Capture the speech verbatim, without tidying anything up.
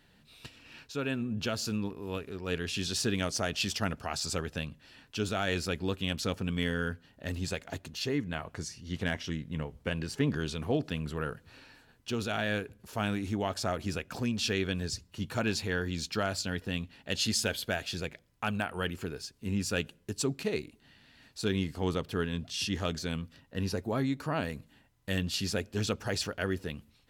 So then Justin, later, she's just sitting outside. She's trying to process everything. Josiah is like looking at himself in the mirror, and he's like, I can shave now because he can actually, you know, bend his fingers and hold things, whatever. Josiah, finally, he walks out. He's like clean shaven. His, he cut his hair. He's dressed and everything. And she steps back. She's like, I'm not ready for this. And he's like, it's okay. So he goes up to her and she hugs him. And he's like, why are you crying? And she's like, there's a price for everything.